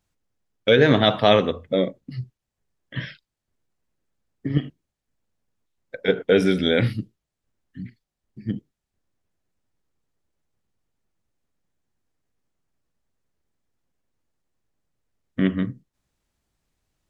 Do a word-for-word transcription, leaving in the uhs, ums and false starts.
Öyle mi? Ha, pardon. Tamam. Ö- özür dilerim. Hı hı.